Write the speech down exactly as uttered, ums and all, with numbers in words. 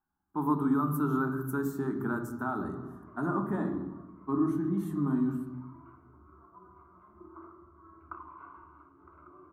powodujące, że chce się grać dalej. Ale okej, okay, poruszyliśmy już